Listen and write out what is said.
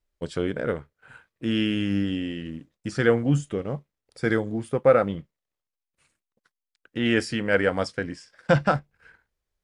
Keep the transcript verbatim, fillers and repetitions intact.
mucho dinero. Y, y sería un gusto, ¿no? Sería un gusto para mí. Y sí, me haría más feliz.